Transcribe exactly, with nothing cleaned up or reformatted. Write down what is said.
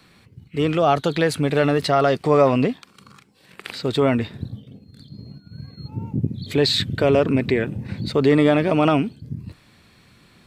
దీంట్లో ఆర్థోక్లేవ్స్ మెటీరియల్ అనేది చాలా ఎక్కువగా ఉంది. సో చూడండి, ఫ్లెష్ కలర్ మెటీరియల్. సో దీని కనుక మనం